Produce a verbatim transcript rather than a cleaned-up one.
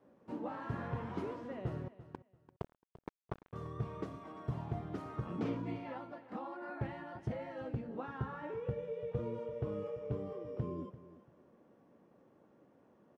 Wow, she said, meet me on the corner and I'll tell you why.